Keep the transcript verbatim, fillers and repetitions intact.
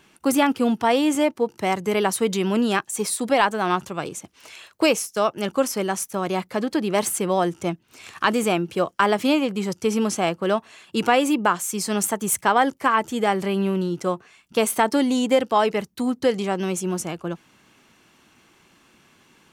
Così anche un paese può perdere la sua egemonia se superata da un altro paese. Questo, nel corso della storia, è accaduto diverse volte. Ad esempio, alla fine del diciottesimo secolo, i Paesi Bassi sono stati scavalcati dal Regno Unito, che è stato leader poi per tutto il diciannovesimo secolo.